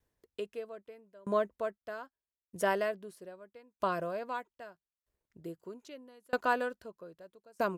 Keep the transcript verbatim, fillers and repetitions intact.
एके वटेन दमट पडटा जाल्यार दुसरे वटेन पारोय वाडटा देखून चेन्नयचो कालोर थकयता तुका सामको.